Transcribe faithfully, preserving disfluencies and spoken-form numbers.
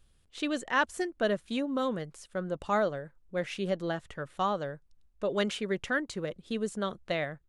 She was absent but a few moments from the parlor where she had left her father, but when she returned to it, he was not there.